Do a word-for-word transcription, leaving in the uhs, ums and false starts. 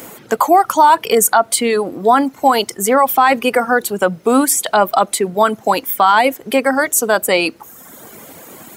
The core clock is up to one point zero five gigahertz with a boost of up to one point five gigahertz, so that's a